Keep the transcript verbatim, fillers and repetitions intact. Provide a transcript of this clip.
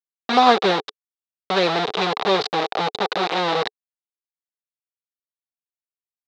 Margaret. Raymond came closer and took her hand.